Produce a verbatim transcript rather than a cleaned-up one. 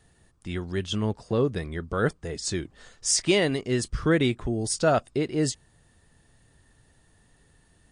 The original clothing, your birthday suit. Skin is pretty cool stuff. It is